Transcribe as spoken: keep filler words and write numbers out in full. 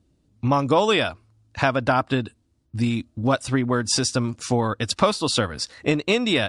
Mongolia have adopted the What Three Word system for its postal service. In India,